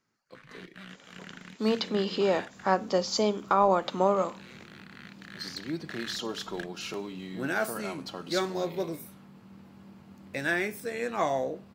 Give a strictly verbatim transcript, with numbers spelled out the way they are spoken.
Meet me here at the same hour tomorrow. The view the page source code will show you when I see young motherfuckers, and I ain't saying all.